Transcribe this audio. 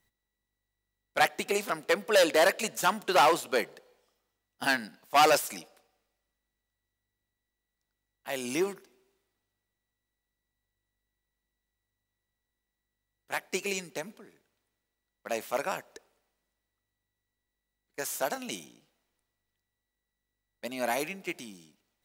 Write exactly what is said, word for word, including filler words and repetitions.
Practically from temple, I will directly jump to the house bed and fall asleep. I lived practically in temple, but I forgot. Because suddenly, when your identity